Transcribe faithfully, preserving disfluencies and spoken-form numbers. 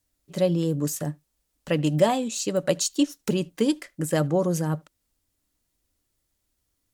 троллейбуса, пробегающего почти впритык к забору зоопарка.